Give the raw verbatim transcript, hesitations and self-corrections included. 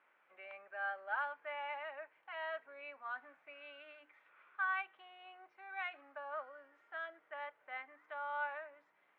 Finding the love there everyone seeks, hiking to rainbows, sunsets and stars,